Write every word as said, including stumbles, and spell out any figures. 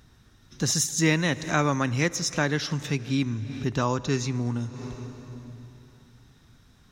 »Das ist sehr nett, aber mein Herz ist leider schon vergeben«, bedauerte Simone.